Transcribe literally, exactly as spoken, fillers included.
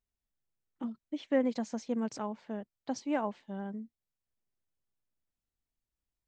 Oh, ich will nicht, dass das jemals aufhört, dass wir aufhören.